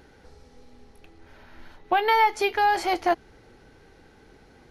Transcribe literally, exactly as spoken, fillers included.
Pues nada, chicos, esta